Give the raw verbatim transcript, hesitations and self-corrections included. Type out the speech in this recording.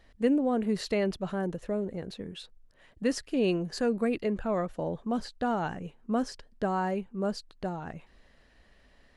Then the one who stands behind the throne answers, "This king, so great and powerful, must die, must die, must die."